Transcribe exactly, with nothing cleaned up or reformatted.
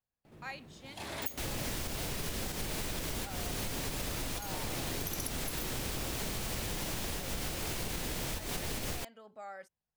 I genuinely uh, uh, handlebars